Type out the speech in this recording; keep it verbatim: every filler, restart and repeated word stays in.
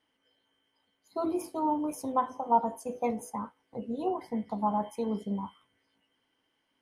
Tuli s wumi semmaɣ tabrat i talsa, d yiwet n tebrat i wezneɣ.